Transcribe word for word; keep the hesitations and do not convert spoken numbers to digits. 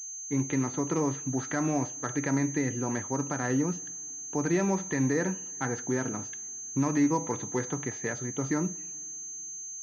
en que nosotros buscamos prácticamente lo mejor para ellos, podríamos tender a descuidarlos. No digo, por supuesto, que sea su situación,